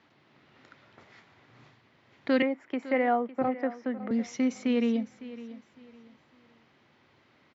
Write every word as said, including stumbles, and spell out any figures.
турецкий сериал против судьбы все серии